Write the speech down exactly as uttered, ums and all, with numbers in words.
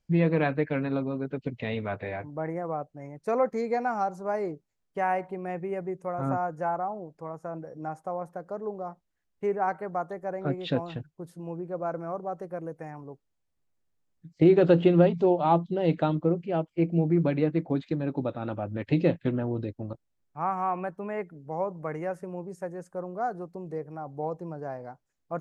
भी अगर ऐसे करने लगोगे तो फिर क्या ही बात है यार। बढ़िया बात नहीं है। चलो ठीक है ना हर्ष भाई, क्या है कि मैं भी अभी थोड़ा हाँ। सा जा रहा हूँ, थोड़ा सा नाश्ता वास्ता कर लूंगा, फिर आके बातें करेंगे कि अच्छा कौन अच्छा। कुछ मूवी के बारे में और बातें कर लेते हैं हम लोग। ठीक है सचिन भाई, तो आप ना एक काम करो कि आप एक मूवी बढ़िया सी खोज के मेरे को बताना बाद में, ठीक है, फिर मैं वो देखूंगा। हाँ हाँ, मैं तुम्हें एक बहुत बढ़िया सी मूवी सजेस्ट करूंगा जो तुम देखना, बहुत ही मजा आएगा। और